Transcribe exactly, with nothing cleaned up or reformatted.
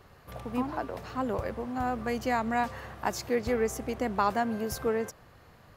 খুবই ভালো ভালো এবং এই যে আমরা আজকের যে রেসিপিতে বাদাম ইউজ করেছি